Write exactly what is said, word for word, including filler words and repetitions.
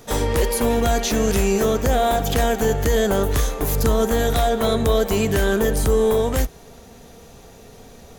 به تو بدجوری عادت کرده دلم، افتاده قلبم با دیدن تو.